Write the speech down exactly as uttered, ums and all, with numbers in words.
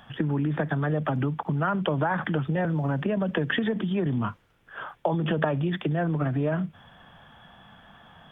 στη Βουλή, στα κανάλια παντού, κουνάν το δάχτυλο στη Νέα Δημοκρατία με το εξής επιχείρημα. Ο Μητσοτάκης και η Νέα Δημοκρατία